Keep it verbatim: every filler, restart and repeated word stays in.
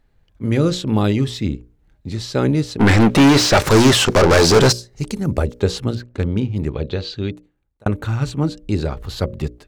مےٚ ٲس مایوسی زِ سٲنِس محنتی صفٲیی سپروائزرس ہیٚکہِ نہٕ بجٹس منٛز کمی ہٕنٛدِ وجہ سۭتۍ تنخواہس منٛز اضافہٕ سپدِتھ۔